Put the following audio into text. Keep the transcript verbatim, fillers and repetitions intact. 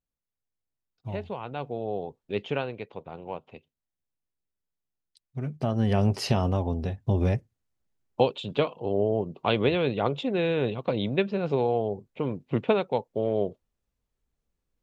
어, 세수 안 하고 외출하는 게 더 나은 것 같아. 그래? 나는 양치 안 하건데. 너 왜? 어, 진짜? 어, 아니, 왜냐면 양치는 약간 입냄새 나서 좀 불편할 것 같고,